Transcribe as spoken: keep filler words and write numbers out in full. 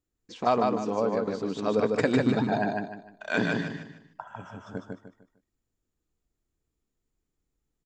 ادفع له من زواجه بس مش هقدر اتكلم معاه.